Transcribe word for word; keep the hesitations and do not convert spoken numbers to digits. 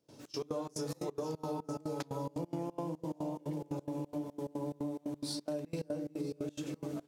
جدا ز خدا علی علی